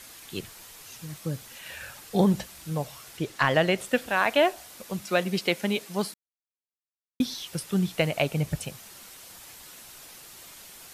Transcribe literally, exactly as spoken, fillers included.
geht. Sehr gut. Und noch die allerletzte Frage. Und zwar, liebe Stefanie, was ich, dass du nicht deine eigene Patientin?